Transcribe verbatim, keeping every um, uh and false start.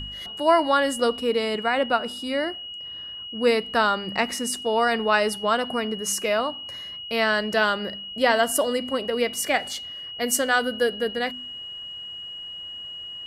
four, one is located right about here with um, x is four and y is one according to the scale. And um, yeah, that's the only point that we have to sketch. And so now the, the, the, the next